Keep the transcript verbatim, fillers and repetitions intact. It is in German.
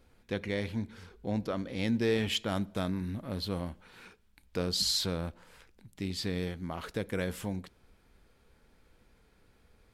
dergleichen. Und am Ende stand dann also, dass äh, diese Machtergreifung